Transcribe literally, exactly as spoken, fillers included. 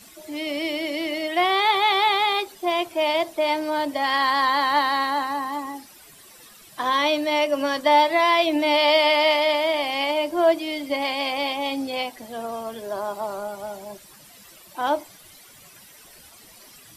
szület fekete madár. Állj meg, madár, állj meg, hogy üzenjek rólad.